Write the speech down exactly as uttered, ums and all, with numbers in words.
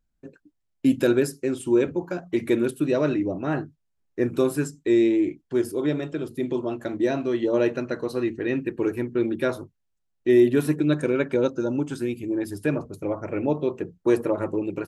y tal vez en su época el que no estudiaba le iba mal. Entonces, eh, pues obviamente los tiempos van cambiando y ahora hay tanta cosa diferente. Por ejemplo, en mi caso, eh, yo sé que una carrera que ahora te da mucho es ser ingeniero en sistemas, pues trabajas remoto, te puedes trabajar por una empresa